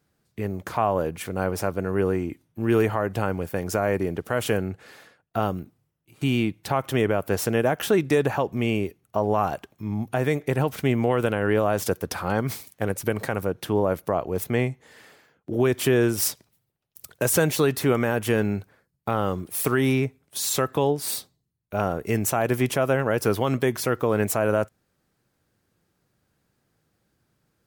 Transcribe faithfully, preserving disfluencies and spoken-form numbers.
in college when I was having a really, really hard time with anxiety and depression. Um, he talked to me about this, and it actually did help me a lot. I think it helped me more than I realized at the time, and it's been kind of a tool I've brought with me, which is essentially to imagine um, three circles uh, inside of each other, right? So there's one big circle, and inside of that